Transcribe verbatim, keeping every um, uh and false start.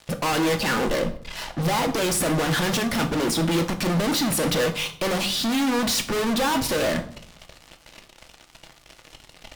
on your calendar. That day, some one hundred companies will be at the convention center in a huge spring job fair.